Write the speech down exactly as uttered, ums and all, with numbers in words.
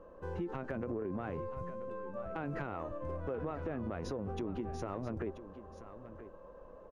ที่พากันระบุหรือไม่อ่านข่าวเปิดว่าแฟนใหม่ส่งจูงกินสาวอังกฤษ